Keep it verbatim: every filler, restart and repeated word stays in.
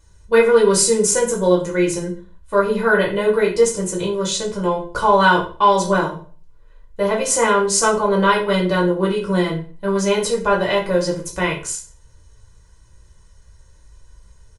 Waverley was soon sensible of the reason, for he heard at no great distance an English sentinel call out, "All's well." The heavy sound sunk on the night wind down the woody glen, and was answered by the echoes of its banks.